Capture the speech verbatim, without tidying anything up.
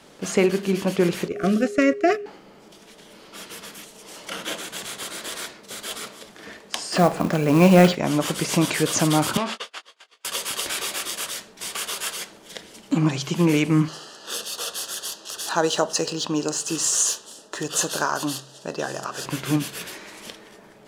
Dasselbe gilt natürlich für die andere Seite. So, von der Länge her, ich werde noch ein bisschen kürzer machen. Im richtigen Leben habe ich hauptsächlich Mädels, die es kürzer tragen, weil die alle arbeiten tun.